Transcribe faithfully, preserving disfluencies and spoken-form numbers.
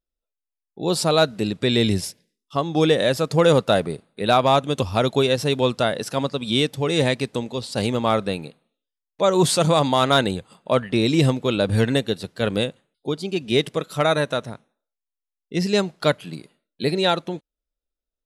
वो साला दिल पे ले लिस। हम बोले ऐसा थोड़े होता है बे, इलाहाबाद में तो हर कोई ऐसा ही बोलता है, इसका मतलब ये थोड़े है कि तुमको सही में मार देंगे। पर उस सरवा माना नहीं और डेली हमको लभेड़ने के चक्कर में कोचिंग के गेट पर खड़ा रहता था, इसलिए हम कट लिए। लेकिन यार तुम